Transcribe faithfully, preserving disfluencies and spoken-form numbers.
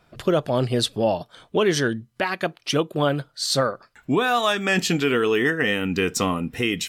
put up on his wall? What is your backup joke one, sir? Well, I mentioned it earlier, and it's on page